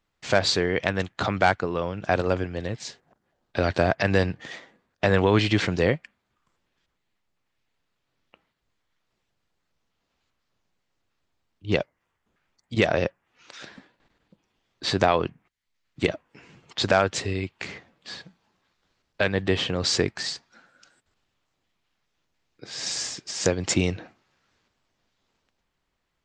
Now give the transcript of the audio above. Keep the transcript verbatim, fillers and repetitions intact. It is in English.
Fester, and then come back alone at eleven minutes. I like that. And then and then what would you do from there? Yeah. Yeah, yeah. So that would yeah. So that would take an additional six, s- seventeen.